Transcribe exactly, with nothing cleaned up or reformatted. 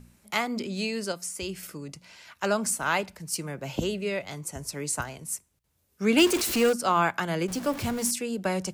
and use of safe food, alongside consumer behavior and sensory science. Related fields are analytical chemistry, biotechnology,